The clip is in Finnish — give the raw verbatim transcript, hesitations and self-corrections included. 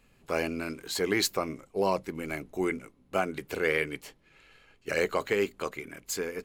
tai ennen se listan laatiminen kuin bänditreenit ja eka keikkakin. Et se, et